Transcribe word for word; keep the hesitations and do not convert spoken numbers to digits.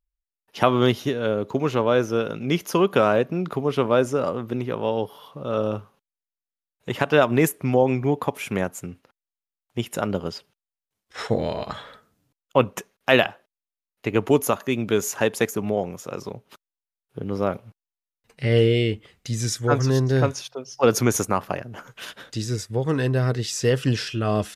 Ich habe mich äh, komischerweise nicht zurückgehalten. Komischerweise bin ich aber auch... Äh, ich hatte am nächsten Morgen nur Kopfschmerzen. Nichts anderes. Boah. Und, Alter, der Geburtstag ging bis halb sechs Uhr morgens, also. Ich will nur sagen. Ey, dieses Wochenende... Kannst du, kannst du das? Oder zumindest das Nachfeiern. Dieses Wochenende hatte ich sehr viel Schlaf.